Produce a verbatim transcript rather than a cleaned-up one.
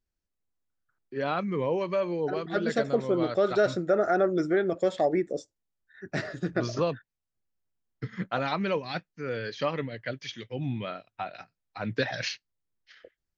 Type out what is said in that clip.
يا عم ما هو بقى هو انا بقى ما بيقول بحبش لك انا ادخل في ما النقاش ده بستحمل. عشان ده انا انا بالنسبه لي النقاش عبيط اصلا. بالظبط. انا يا عم لو قعدت شهر ما اكلتش لحوم ه- هنتحر.